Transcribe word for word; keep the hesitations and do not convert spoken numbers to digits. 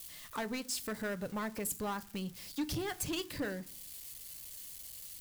I reached for her, but Marcus blocked me. You can't take her.